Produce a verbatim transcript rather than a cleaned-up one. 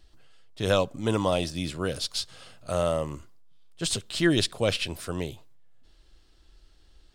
to help minimize these risks. Um, just a curious question for me.